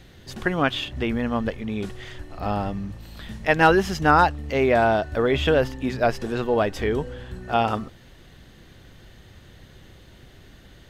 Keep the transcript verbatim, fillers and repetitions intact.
It's pretty much the minimum that you need. Um, and now this is not a, uh, a ratio that's, that's divisible by two. Um,